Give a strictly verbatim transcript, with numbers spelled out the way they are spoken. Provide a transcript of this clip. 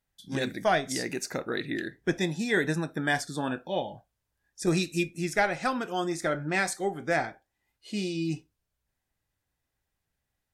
when yeah, he the, fights. Yeah, it gets cut right here. But then here, it doesn't look like the mask is on at all. So he, he, he's got a helmet on. He's got a mask over that. He...